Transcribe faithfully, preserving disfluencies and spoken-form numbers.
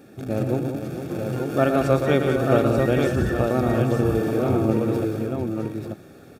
எல்லாருக்கும் பாருங்க, சப்ஸ்கிரைப் பண்ணுறாங்க.